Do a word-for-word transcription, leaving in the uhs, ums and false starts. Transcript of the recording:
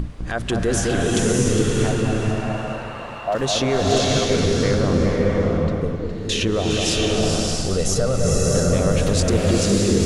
After this, he returned to Padma, Ardashir and Pharaoh to Shiraz, where they celebrated their marriage festivities.